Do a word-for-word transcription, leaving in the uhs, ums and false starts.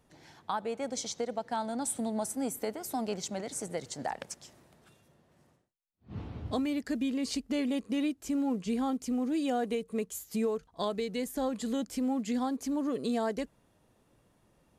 A B D Dışişleri Bakanlığı'na sunulmasını istedi. Son gelişmeleri sizler için derledik. Amerika Birleşik Devletleri Timur Cihan Timur'u iade etmek istiyor. A B D savcılığı Timur Cihan Timur'un iade